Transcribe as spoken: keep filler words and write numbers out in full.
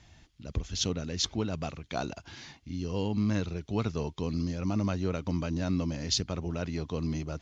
la profesora, la escuela Barcala. Y yo me recuerdo con mi hermano mayor acompañándome a ese parvulario con mi batería.